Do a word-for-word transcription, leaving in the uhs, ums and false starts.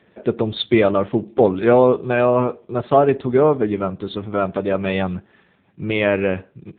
att de spelar fotboll. Jag, när, jag, när Sarri tog över Juventus så förväntade jag mig en mer